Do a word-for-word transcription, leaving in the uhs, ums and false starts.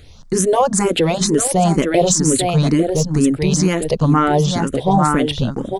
It is no exaggeration to say that Edison was created with the enthusiastic homage of the whole French people.